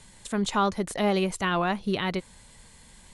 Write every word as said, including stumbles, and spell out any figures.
From childhood's earliest hour, he added,